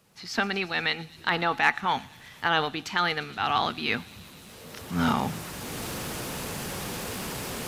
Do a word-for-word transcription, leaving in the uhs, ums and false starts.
to so many women I know back home, and I will be telling them about all of you. Oh.